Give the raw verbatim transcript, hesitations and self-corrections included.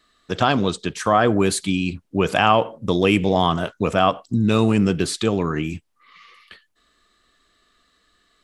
the time was to try whiskey without the label on it, without knowing the distillery.